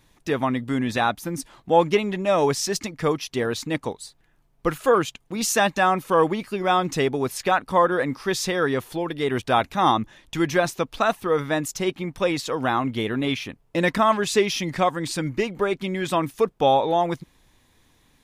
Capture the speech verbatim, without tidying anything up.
on Egbunu's absence while getting to know assistant coach Darris Nichols. But first, we sat down for our weekly roundtable with Scott Carter and Chris Harry of Florida Gators dot com to address the plethora of events taking place around Gator Nation. In a conversation covering some big breaking news on football along with